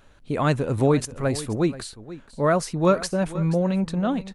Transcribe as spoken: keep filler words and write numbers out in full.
He either avoids the place for weeks, or else he works there from morning to night.